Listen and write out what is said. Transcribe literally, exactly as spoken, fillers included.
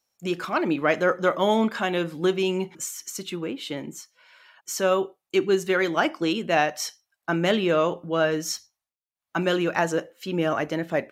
the economy, right? Their, their own kind of living s- situations. So it was very likely that Amelio was, Amelio as a female identified